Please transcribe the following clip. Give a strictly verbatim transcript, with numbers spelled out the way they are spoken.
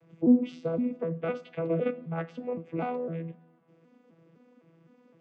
Study for best color, maximum flowering.